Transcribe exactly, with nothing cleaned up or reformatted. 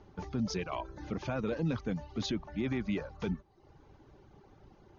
punt z a. Vir verdere inligting besoek w w w punt